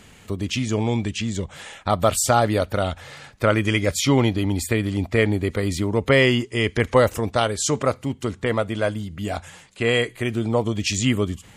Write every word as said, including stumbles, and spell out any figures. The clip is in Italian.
deciso o non deciso a Varsavia tra, tra le delegazioni dei ministeri degli interni dei paesi europei, e per poi affrontare soprattutto il tema della Libia, che è credo il nodo decisivo di